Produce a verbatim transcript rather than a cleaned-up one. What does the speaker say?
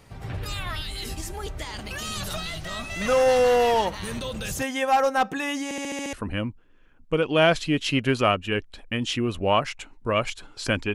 Es muy tarde, querido amigo. ¡No! ¿En dónde? ¡Se llevaron a Player! From him, but at last he achieved his object, and she was washed, brushed, scented,